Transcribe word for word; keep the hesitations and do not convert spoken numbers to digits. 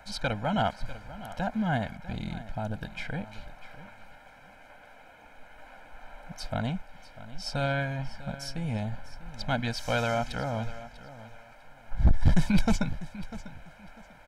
Just got a run up. That might be part of the trick. That's funny. So, let's see here. This might be a spoiler after all. It doesn't.